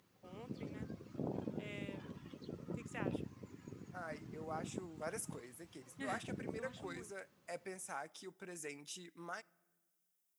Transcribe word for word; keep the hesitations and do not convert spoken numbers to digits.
encontrem, né? É, o que, que você acha? Ai, eu acho várias coisas aqueles. Eu acho que a primeira acho coisa muito. é pensar que o presente mais